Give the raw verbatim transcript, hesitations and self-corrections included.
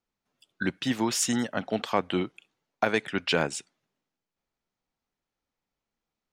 Le pivot signe un contrat de avec le Jazz.